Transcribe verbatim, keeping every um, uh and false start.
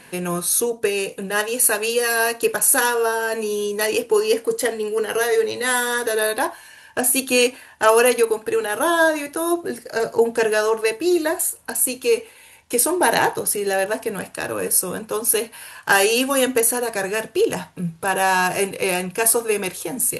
No supe, nadie sabía qué pasaba, ni nadie podía escuchar ninguna radio ni nada, ta, ta, ta. Así que ahora yo compré una radio y todo, el- eh, un cargador de pilas, así que, que son baratos y la verdad es que no es caro eso. Entonces ahí voy a empezar a cargar pilas mm, para en, en casos de emergencia.